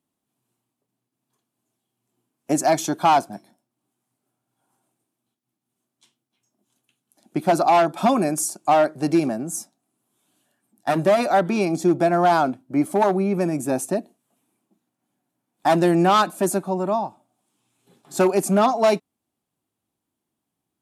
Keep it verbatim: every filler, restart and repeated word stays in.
is extracosmic. Because our opponents are the demons, and they are beings who've been around before we even existed, and they're not physical at all. So it's not like